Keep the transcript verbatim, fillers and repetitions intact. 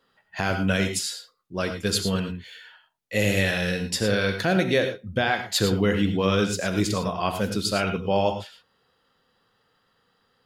have nights like this one. And to kind of get back to where he was, at least on the offensive side of the ball,